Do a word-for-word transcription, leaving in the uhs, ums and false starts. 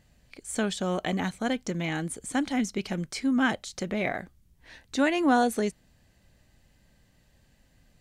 social, and athletic demands sometimes become too much to bear. Joining Wellesley's